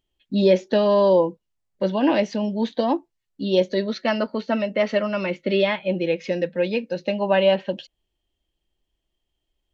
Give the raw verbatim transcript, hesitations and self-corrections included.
Y esto, pues bueno, es un gusto y estoy buscando justamente hacer una maestría en dirección de proyectos. Tengo varias opciones.